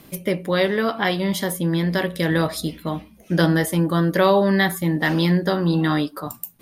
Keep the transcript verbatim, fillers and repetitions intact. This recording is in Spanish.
En este pueblo hay un yacimiento arqueológico, donde se encontró un asentamiento minoico.